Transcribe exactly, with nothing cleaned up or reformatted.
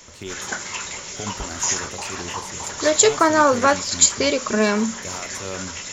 két komponens között a célózat. Включи канал двадцать четыре Крым. Tehát